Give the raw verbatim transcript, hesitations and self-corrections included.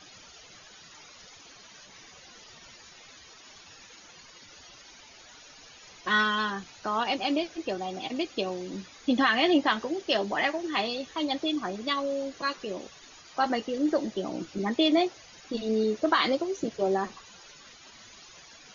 À, có em em biết cái kiểu này này, em biết kiểu thỉnh thoảng ấy, thỉnh thoảng cũng kiểu bọn em cũng hay hay nhắn tin hỏi nhau qua kiểu qua mấy cái ứng dụng kiểu nhắn tin ấy, thì các bạn ấy cũng chỉ kiểu là